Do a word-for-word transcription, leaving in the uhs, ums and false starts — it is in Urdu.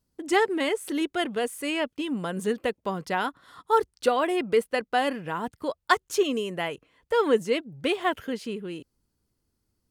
جب میں سلیپر بس سے اپنی منزل تک پہنچا اور چوڑے بستر پر رات کو اچھی نیند آئی تو مجھے بے حد خوشی ہوئی۔